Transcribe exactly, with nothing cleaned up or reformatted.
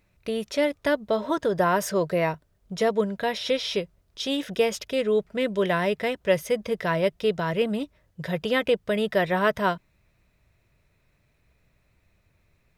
Teacher तब बहुत उदास हो गया जब उनका शिष्य चीफ गेस्ट के रूप में बुलाए गए प्रसिद्ध गायक के बारे में घटिया टिप्पणी कर रहा था।